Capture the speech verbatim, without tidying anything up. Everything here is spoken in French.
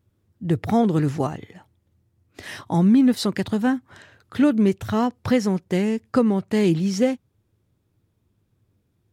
de prendre le voile. En mille neuf cent quatre-vingts, Claude Métras présentait, commentait et lisait